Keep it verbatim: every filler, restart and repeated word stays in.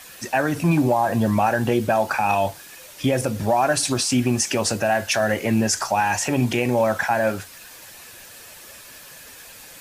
everything you want in your modern day bell cow. He has the broadest receiving skill set that I've charted in this class. Him and Gainwell are kind of